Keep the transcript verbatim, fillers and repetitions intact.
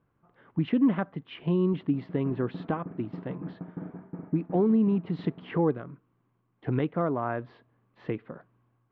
We shouldn't have to change these things or stop these things. We only need to secure them to make our lives safer.